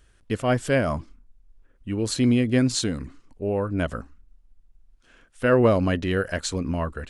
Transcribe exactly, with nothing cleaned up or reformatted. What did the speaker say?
If I fail, you will see me again soon, or never. Farewell, my dear, excellent Margaret.